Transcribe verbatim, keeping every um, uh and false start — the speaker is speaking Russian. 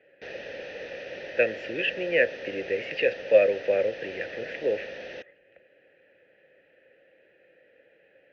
Танцуешь меня? Передай сейчас пару-пару приятных слов.